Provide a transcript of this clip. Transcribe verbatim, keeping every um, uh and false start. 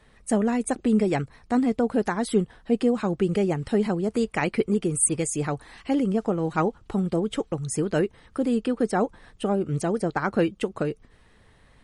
就拉側邊嘅人，但係到佢打算去叫後邊嘅人退後一啲解決呢件事嘅時候，喺另一個路口碰到速龍小隊，佢哋叫佢走，再唔走就打佢捉佢。